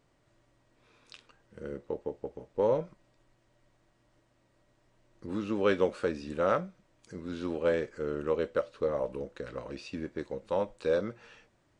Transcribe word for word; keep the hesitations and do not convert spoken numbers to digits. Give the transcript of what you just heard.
Euh, pop, pop, pop, pop. Vous ouvrez donc FileZilla, vous ouvrez euh, le répertoire, donc alors ici V P Content, thème,